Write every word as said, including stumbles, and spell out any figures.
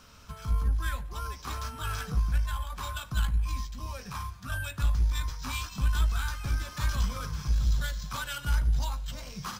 Blowing up fifteen when I ride through your neighborhood. Fresh butter like parquet.